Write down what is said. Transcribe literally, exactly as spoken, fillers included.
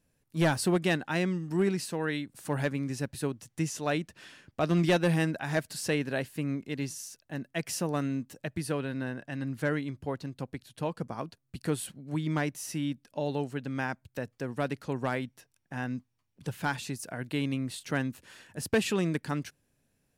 Yeah, so again, I am really sorry for having this episode this late, but on the other hand, I have to say that I think it is an excellent episode and a, and a very important topic to talk about, because we might see it all over the map that the radical right and the fascists are gaining strength, especially in the country.